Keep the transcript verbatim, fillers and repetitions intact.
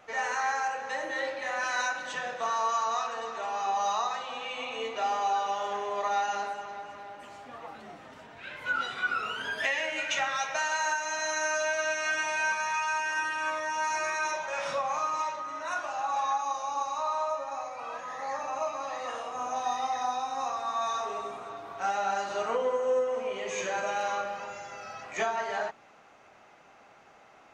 جای